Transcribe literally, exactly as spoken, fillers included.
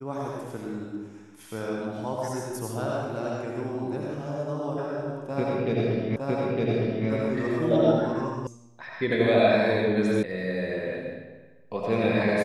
في واحد في ال... في محافظة سوهاج لقى كده ده دور بتاع بتاع كان بيلخبطه لا، وخلاص. احكي لك بقى حاجه بالنسبه آه، هو تمام حاجه